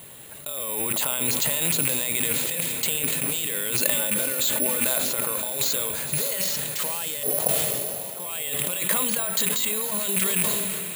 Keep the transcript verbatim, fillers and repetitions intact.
O times ten to the negative fifteenth meters, and I better score that sucker also. This, try it, try it, but it comes out to two hundred